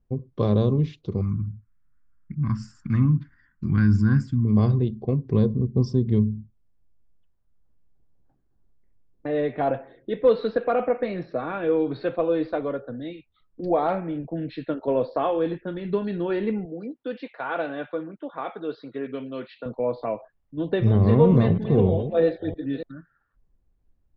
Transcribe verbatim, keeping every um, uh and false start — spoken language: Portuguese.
Vou parar o estrondo. Nossa, nem o exército de Marley completo não conseguiu. É, cara. E, pô, se você parar pra pensar, eu, você falou isso agora também, o Armin com o Titã Colossal, ele também dominou ele muito de cara, né? Foi muito rápido, assim, que ele dominou o Titã Colossal. Não teve um Não, não, desenvolvimento muito longo pô. a respeito disso, né?